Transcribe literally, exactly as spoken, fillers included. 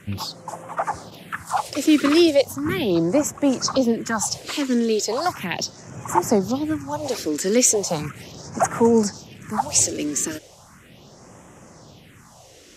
If you believe its name, this beach isn't just heavenly to look at, it's also rather wonderful to listen to. It's called the Whistling Sand.